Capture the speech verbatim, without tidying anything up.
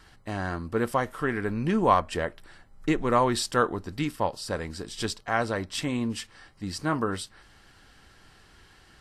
Um, but if I created a new object, it would always start with the default settings. It's just as I change these numbers,